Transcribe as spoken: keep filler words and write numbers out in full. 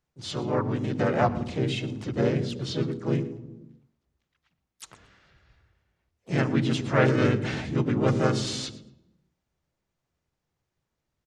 And so, Lord, we need that application today specifically. And we just pray that you'll be with us